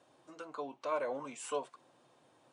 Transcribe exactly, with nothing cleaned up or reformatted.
Sunt în căutarea unui soft